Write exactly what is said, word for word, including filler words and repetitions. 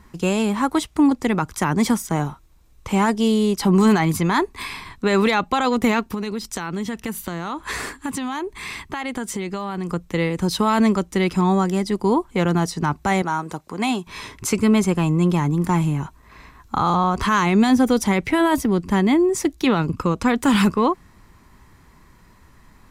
이게 하고 싶은 것들을 막지 않으셨어요. 대학이 전부는 아니지만 왜 우리 아빠라고 대학 보내고 싶지 않으셨겠어요? 하지만 딸이 더 즐거워하는 것들을, 더 좋아하는 것들을 경험하게 해주고 열어놔준 아빠의 마음 덕분에 지금의 제가 있는 게 아닌가 해요. 어, 다 알면서도 잘 표현하지 못하는 숫기 많고 털털하고